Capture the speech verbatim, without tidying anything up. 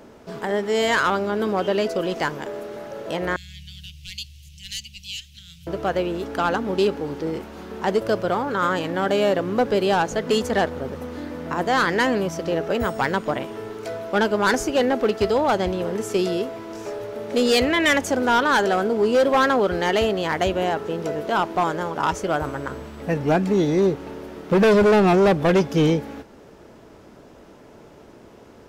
அதாவது அவங்க வந்து முதலே சொல்லிட்டாங்க, ஏன்னா வந்து பதவி காலம் முடிய போகுது, அதுக்கப்புறம் நான் என்னுடைய ரொம்ப பெரிய ஆசை டீச்சராக இருக்கிறது, அதை அண்ணா யூனிவர்சிட்டியில் போய் நான் பண்ண போகிறேன். உனக்கு மனசுக்கு என்ன பிடிக்குதோ அதை நீ வந்து செய், நீ என்ன நினச்சிருந்தாலும் அதில் வந்து உயர்வான ஒரு நிலையை நீ அடைவ அப்படின்னு சொல்லிட்டு அப்பா வந்து அவங்கள ஆசீர்வாதம் பண்ணாங்க. நன்றி. பிள்ளைகள்லாம் நல்லா படித்து